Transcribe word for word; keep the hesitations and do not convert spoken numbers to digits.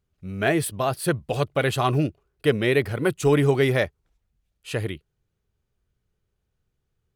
میں اس بات سے بہت پریشان ہوں کہ میرے گھر میں چوری ہو گئی ہے۔ (شہری)